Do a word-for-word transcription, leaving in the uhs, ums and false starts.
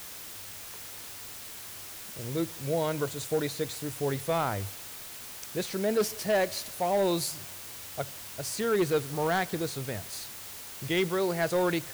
In Luke one, verses forty-six through forty-five. This tremendous text follows a, a series of miraculous events. Gabriel has already